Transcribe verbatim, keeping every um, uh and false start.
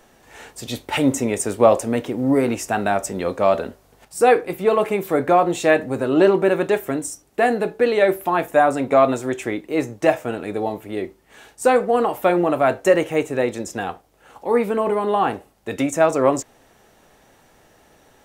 So just painting it as well to make it really stand out in your garden. So if you're looking for a garden shed with a little bit of a difference, then the Bilio five thousand Gardener's Retreat is definitely the one for you. So why not phone one of our dedicated agents now? Or even order online. The details are on